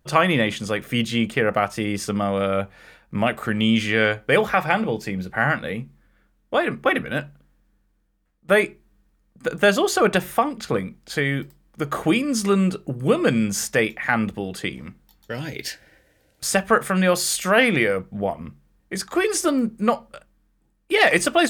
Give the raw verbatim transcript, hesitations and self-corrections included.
tiny nations like Fiji, Kiribati, Samoa, Micronesia, they all have handball teams, apparently. Wait, wait a minute. They, th- there's also a defunct link to the Queensland women's state handball team. Right. Separate from the Australia one. Is Queensland not... Yeah, it's a place